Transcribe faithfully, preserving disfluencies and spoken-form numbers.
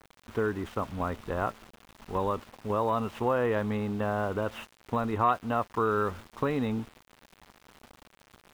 thirty, something like that. Well, it's well on its way. I mean, uh, that's plenty hot enough for cleaning.